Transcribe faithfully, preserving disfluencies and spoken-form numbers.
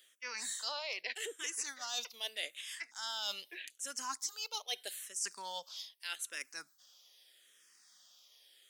Doing good. I survived Monday. Um, so talk to me about like the physical aspect of